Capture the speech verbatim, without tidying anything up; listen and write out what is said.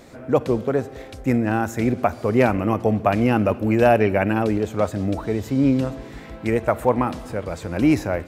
Los productores tienden a seguir pastoreando, ¿no? Acompañando, a cuidar el ganado, y eso lo hacen mujeres y niños, y de esta forma se racionaliza